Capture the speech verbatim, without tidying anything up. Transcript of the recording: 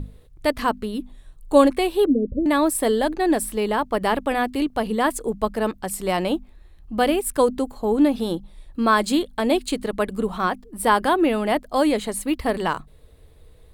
तथापि, कोणतेही मोठे नाव संलग्न नसलेला पदार्पणातील पहिलाच उपक्रम असल्याने, बरेच कौतुक होऊनही माज़ी अनेक चित्रपटगृहांत जागा मिळवण्यात अयशस्वी ठरला.